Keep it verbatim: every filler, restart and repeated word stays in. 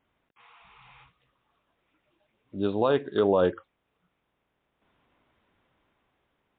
Дизлайк и лайк.